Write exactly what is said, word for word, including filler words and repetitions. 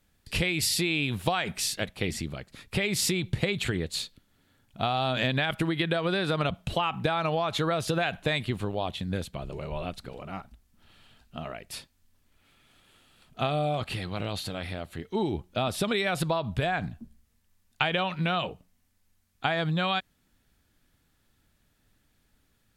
K C Vikes at K C Vikes. K C Patriots. Uh, and after we get done with this, I'm going to plop down and watch the rest of that. Thank you for watching this, by the way, while that's going on. All right. Uh, okay, what else did I have for you? Ooh, uh, somebody asked about Ben. I don't know. I have no idea.